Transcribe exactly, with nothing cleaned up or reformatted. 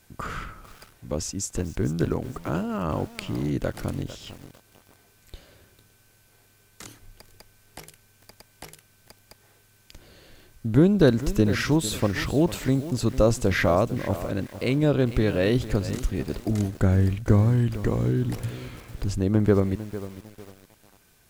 Was ist denn Bündelung? Ah, okay, da kann ich... Bündelt den Schuss von Schrotflinten, sodass der Schaden auf einen engeren Bereich konzentriert wird. Oh, geil, geil, geil. Das nehmen wir aber mit.